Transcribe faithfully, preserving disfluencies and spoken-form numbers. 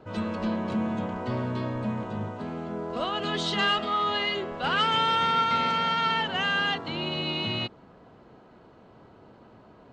Conosciamo il